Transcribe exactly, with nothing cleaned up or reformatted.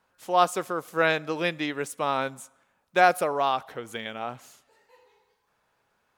philosopher friend Lindy responds, "That's a rock, Hosanna."